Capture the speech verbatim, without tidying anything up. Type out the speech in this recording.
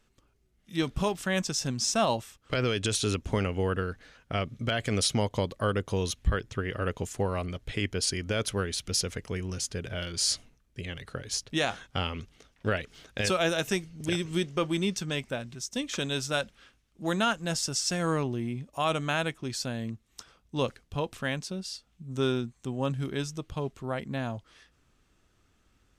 you know, Pope Francis himself. By the way, just as a point of order, uh, back in the Smalcald Articles, Part three, Article four on the papacy, that's where he's specifically listed as the Antichrist. Yeah. Um, right. And, so I, I think we, yeah. we, but we need to make that distinction, is that we're not necessarily automatically saying, look, Pope Francis, the the one who is the Pope right now,